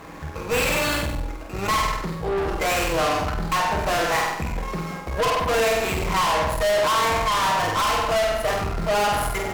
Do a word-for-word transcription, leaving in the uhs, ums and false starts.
Reading maths all day long. I prefer Mac. What phone do you have? So I have an iPhone seven Plus.